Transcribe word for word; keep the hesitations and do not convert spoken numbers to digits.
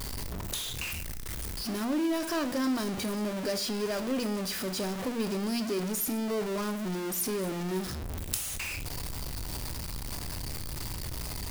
Nawulirako agamba nti omugga Kiyira guli mu kifo kyakubiri mu egyo egisinga obuwanvu mu nsi yonna.